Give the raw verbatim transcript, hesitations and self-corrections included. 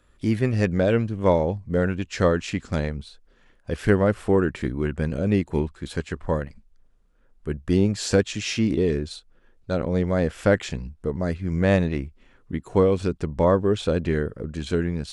Even had Madame Duval merited the charge she claims, I fear my fortitude would have been unequal to such a parting. But being such as she is, not only my affection, but my humanity recoils at the barbarous idea of deserting the